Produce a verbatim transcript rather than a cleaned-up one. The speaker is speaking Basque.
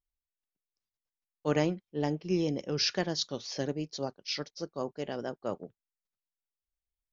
Orain, langileen euskarazko zerbitzuak sortzeko aukera daukagu.